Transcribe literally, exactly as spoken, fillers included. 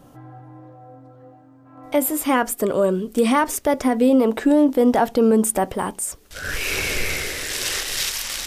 Es ist Herbst in Ulm. Die Herbstblätter wehen im kühlen Wind auf dem Münsterplatz.